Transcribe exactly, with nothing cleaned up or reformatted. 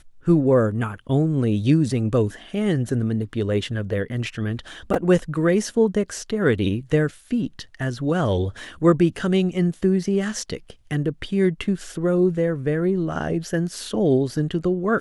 who were not only using both hands in the manipulation of their instrument, but with graceful dexterity their feet as well, were becoming enthusiastic and appeared to throw their very lives and souls into the work.